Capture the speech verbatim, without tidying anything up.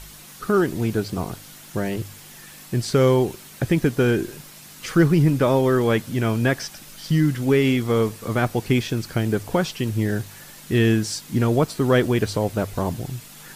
currently does not, right? And so I think that the trillion dollar, like, you know, next huge wave of, of applications kind of question here is, you know, what's the right way to solve that problem?